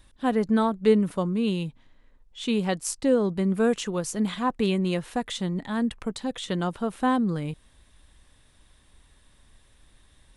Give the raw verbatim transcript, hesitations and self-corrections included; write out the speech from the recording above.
Had it not been for me, she had still been virtuous and happy in the affection and protection of her family.